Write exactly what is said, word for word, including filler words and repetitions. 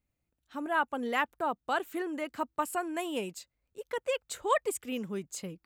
हमरा अपन लैपटॉप पर फिल्म देखब पसन्द नहि अछि। ई कतेक छोट स्क्रीन होइत छैक।